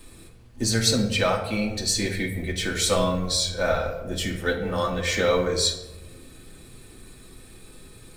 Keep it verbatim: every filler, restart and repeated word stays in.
Is there some jockeying to see if you can get your songs uh, that you've written on the show? Is